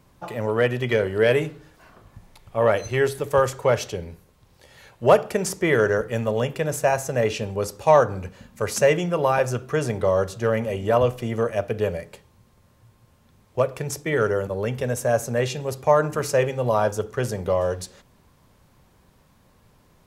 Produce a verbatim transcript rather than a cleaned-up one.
And we're ready to go. You ready? All right, here's the first question. What conspirator in the Lincoln assassination was pardoned for saving the lives of prison guards during a yellow fever epidemic? What conspirator in the Lincoln assassination was pardoned for saving the lives of prison guards